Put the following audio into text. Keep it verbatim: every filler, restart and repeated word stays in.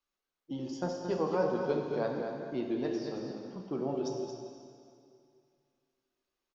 Il s'inspirera de Duncan et de Nelson tout au long de sa vie.